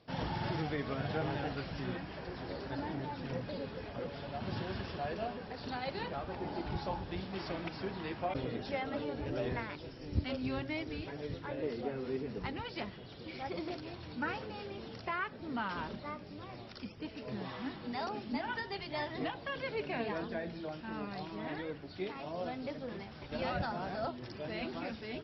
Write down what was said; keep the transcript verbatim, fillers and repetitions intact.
Germany would be nice. And your name is? Anuja. My name is Dagmar. It's difficult, huh? No, not so difficult. Not so difficult. Yeah. Oh, yeah. Wonderful. Yours also. Thank you. Thank you.